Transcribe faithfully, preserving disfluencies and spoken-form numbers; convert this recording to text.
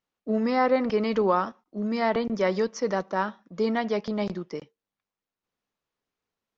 Umearen generoa, umearen jaiotze data, dena jakin nahi dute.